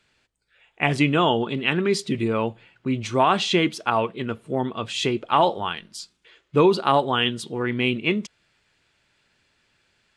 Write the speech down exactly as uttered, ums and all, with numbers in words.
As you know, in Anime Studio, we draw shapes out in the form of shape outlines. Those outlines will remain intact